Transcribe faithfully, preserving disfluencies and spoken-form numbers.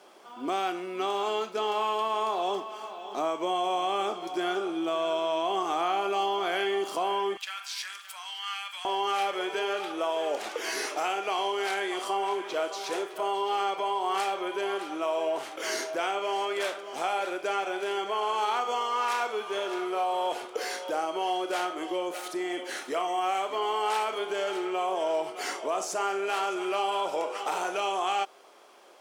من نادا ابا عبدالله علا ای خاکت شفا ابا عبدالله علا ای خاکت شفا ابا عبدالله دوای هر درد ما ابا عبدالله دمادم گفتیم یا ابا عبدالله و صلی الله علی